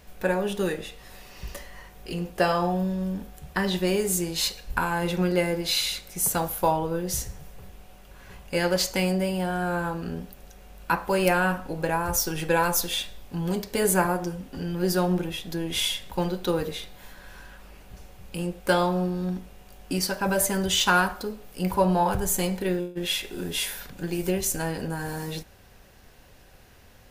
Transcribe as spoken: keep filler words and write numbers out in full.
para os dois. Então, às vezes, as mulheres que são followers, elas tendem a apoiar o braço, os braços muito pesado nos ombros dos condutores. Então, isso acaba sendo chato, incomoda sempre os, os líderes na, nas...